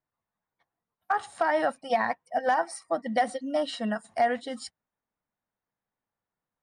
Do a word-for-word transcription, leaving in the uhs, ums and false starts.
Part five of the Act allows for the designation of heritage